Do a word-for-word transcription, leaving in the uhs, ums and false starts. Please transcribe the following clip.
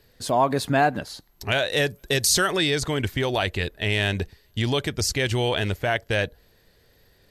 It's August Madness. Uh, it it certainly is going to feel like it. And you look at the schedule and the fact that